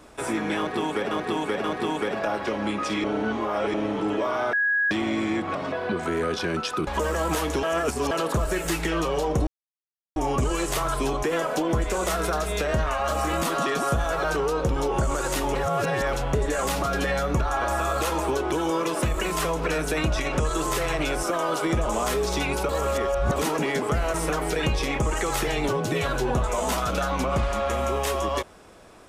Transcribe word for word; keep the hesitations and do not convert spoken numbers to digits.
Cimento, vento, vento, verdade ou mentira, uma língua no viajante do foram muito anos, anos quase fiquei louco no espaço, tempo, em todas as terras. E notícia, garoto, é mais surreal, ele é uma lenda. Passado ou futuro sempre estão presentes, todos têm sons, viram a extinção do universo na frente, porque eu tenho tempo na palma da mão.